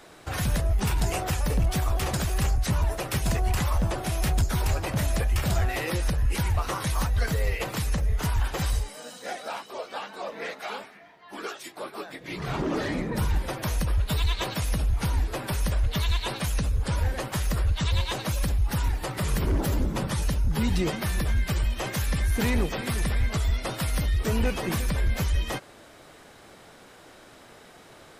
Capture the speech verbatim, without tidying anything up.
Srinu Kundurthi